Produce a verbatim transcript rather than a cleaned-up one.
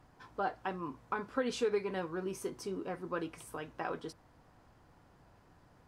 But I'm I'm pretty sure they're gonna release it to everybody, because like that would just